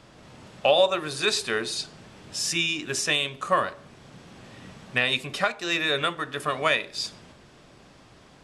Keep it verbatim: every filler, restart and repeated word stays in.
all the resistors see the same current. Now you can calculate it a number of different ways.